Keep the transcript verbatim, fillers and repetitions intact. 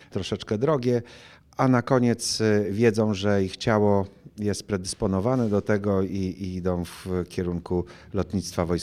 troszeczkę drogie, a na koniec wiedzą, że ich ciało jest predysponowane do tego i, i idą w kierunku lotnictwa wojskowego.